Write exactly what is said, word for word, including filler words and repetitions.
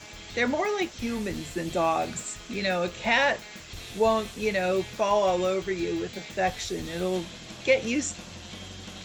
They're more like humans than dogs. You know, a cat won't, you know, fall all over you with affection. It'll get used